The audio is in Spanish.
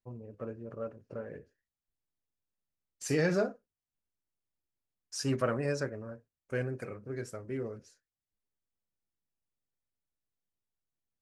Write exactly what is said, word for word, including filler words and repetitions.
A mí me pareció raro otra vez. ¿Sí es esa? Sí, para mí es esa que no pueden enterrar porque están vivos.